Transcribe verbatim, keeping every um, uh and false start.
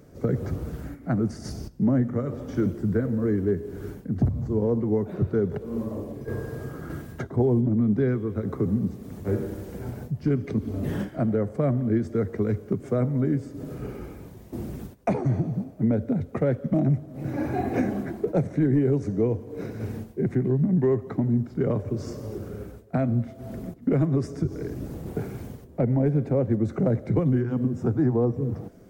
Right? And it's my gratitude to them, really, in terms of all the work that they've done. To Coleman and David, I couldn't. Right? Gentlemen and their families, their collective families. I met that crack man a few years ago, if you remember, coming to the office. And to be honest, I might have thought he was cracked, only him, and said he wasn't.